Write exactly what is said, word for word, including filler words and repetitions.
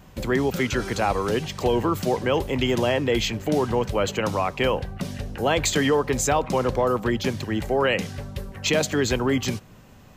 Three will feature Catawba Ridge, Clover, Fort Mill, Indian Land, Nation Ford, Northwestern, and Rock Hill. Lancaster, York, and South Point are part of Region three four A. Chester is in Region